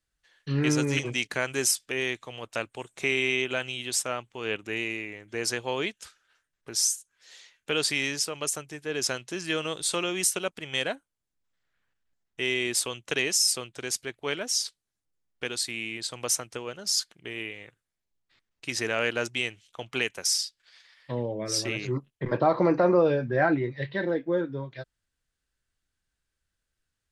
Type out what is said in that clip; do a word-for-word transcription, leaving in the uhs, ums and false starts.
Esas te Mm, indican des- eh, como tal por qué el anillo estaba en poder de, de ese hobbit. Pues, pero sí son bastante interesantes. Yo no solo he visto la primera, eh, son tres, son tres precuelas, pero sí son bastante buenas. Eh, quisiera verlas bien, completas. oh, vale, vale. Sí, Y me estabas comentando de, de Alien. Es que recuerdo que